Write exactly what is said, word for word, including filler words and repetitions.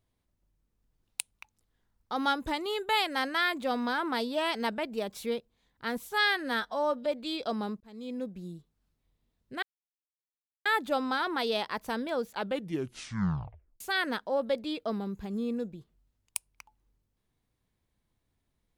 Ɔmampanin bɛn Nana Addo Mahama yɛ n'abɛdiakyire ansa na ɔrebɛdi ɔmampanin no bi. Nana Addo Mahama yɛ Atta Mills abɛdiakyire ansa na ɔrebɛdi ɔmampanin no bi.